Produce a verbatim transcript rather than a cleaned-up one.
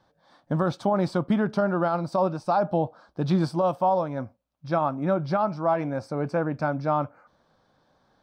In verse twenty, so Peter turned around and saw the disciple that Jesus loved following him, John. You know, John's writing this, so it's every time John